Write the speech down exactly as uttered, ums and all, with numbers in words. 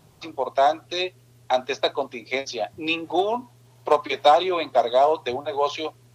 importante ante esta contingencia. Ningún propietario encargado de un negocio